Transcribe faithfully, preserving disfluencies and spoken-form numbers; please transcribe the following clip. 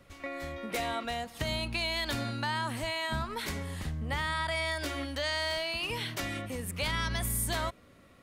Got me thinking about him night and day. He's got me so